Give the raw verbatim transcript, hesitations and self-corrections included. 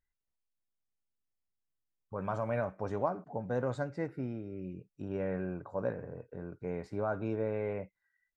Pues más o menos, pues igual, con Pedro Sánchez y, y el, joder, el que se iba aquí de,